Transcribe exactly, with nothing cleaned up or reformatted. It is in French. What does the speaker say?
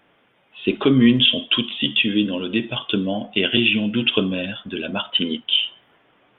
Ces communes sont toutes situées dans le département et région d'outre-mer de la Martinique.